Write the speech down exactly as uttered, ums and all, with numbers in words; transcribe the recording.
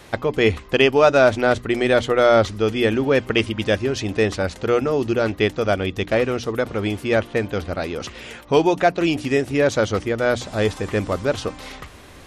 A COPE, treboadas nas primeiras horas do día en Lugo e precipitacións intensas. Tronou durante toda a noite, caeron sobre a provincia centos de raios. Houbo catro incidencias asociadas a este tempo adverso.